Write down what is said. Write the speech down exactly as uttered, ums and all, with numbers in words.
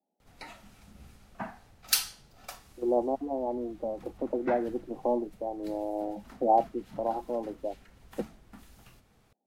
للأمانة يعني انت قصتك دي عجبتني خالص يعني، وعجبتني الصراحة خالص يعني.